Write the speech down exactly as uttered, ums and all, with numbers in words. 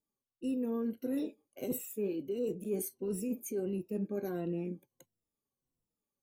Inoltre è sede di esposizioni temporanee.